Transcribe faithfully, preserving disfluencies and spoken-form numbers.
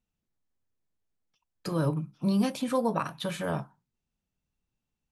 对，你应该听说过吧？就是